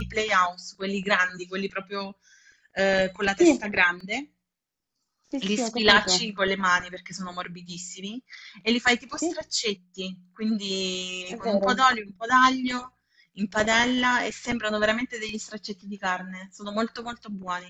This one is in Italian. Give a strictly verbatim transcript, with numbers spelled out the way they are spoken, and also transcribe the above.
i Playhouse, quelli grandi, quelli proprio eh, con la Sì, testa grande, sì, li sì, ho sfilacci capito. con le mani perché sono morbidissimi e li fai tipo Sì, straccetti, quindi è con un po' vero. d'olio, un po' d'aglio in padella e sembrano veramente degli straccetti di carne, sono molto molto buoni.